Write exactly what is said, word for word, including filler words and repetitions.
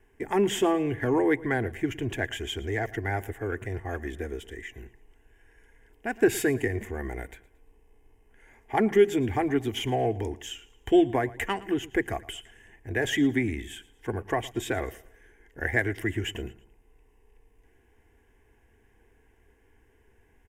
The unsung, heroic men of Houston, Texas in the aftermath of Hurricane Harvey's devastation. Let this sink in for a minute. Hundreds and hundreds of small boats, pulled by countless pickups and S U Vs from across the South, are headed for Houston.